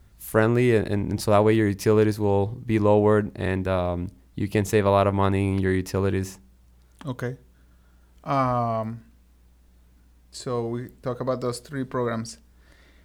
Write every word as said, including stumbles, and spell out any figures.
friendly, and, and so that way your utilities will be lowered, and um, you can save a lot of money in your utilities. Okay. Um, so we talk about those three programs.